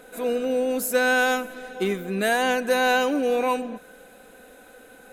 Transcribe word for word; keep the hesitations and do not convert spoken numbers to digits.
موسى إذ ناداه ربه